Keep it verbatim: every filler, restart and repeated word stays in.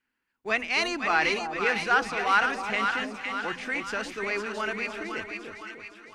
When anybody gives us a lot of attention or treats us the way we want to be treated.